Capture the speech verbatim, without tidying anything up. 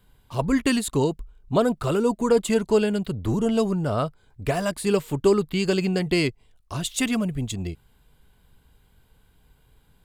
Hubble telescope మనం కలలో కూడా చేరుకోలేనంత దూరంలో ఉన్న గెలాక్సీల ఫోటోలు తీయగలిగిందంటే ఆశ్చర్యమనిపించింది.